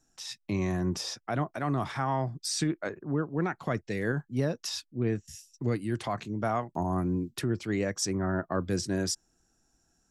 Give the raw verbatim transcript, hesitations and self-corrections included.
And I don't, I don't know how soon we're, we're not quite there yet with what you're talking about on two or three Xing our, our business.